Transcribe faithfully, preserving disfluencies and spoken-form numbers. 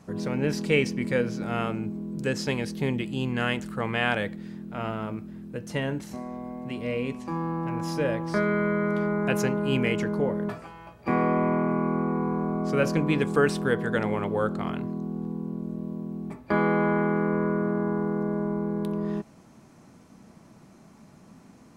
So in this case, because um, this thing is tuned to E ninth chromatic, um, the tenth, the eighth, and the sixth, that's an E major chord. So that's going to be the first grip you're going to want to work on.